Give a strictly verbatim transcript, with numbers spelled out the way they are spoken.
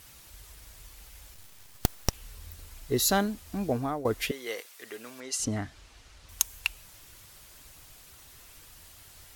Esuan mbɔho awɔtwe yɛ aduonum asia.